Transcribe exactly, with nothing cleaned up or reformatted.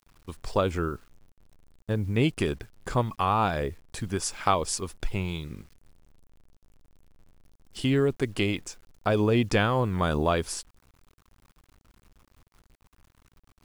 of pleasure, and naked come I to this house of pain. Here at the gate I lay down my life's